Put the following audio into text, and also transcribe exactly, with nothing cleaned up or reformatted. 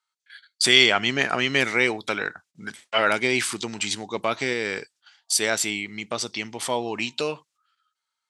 Sí, a mí me, a mí me re gusta leer. La verdad que disfruto muchísimo. Capaz que sea así mi pasatiempo favorito.